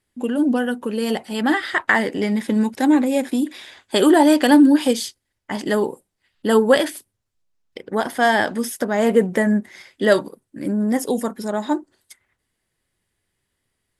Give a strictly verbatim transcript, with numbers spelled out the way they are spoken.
كلهم بره الكلية. لا، هي معاها حق، على- لأن في المجتمع اللي هي فيه هيقولوا عليها كلام وحش. عش- لو لو واقف واقفة بص طبيعية جدا. لو الناس اوفر بصراحة.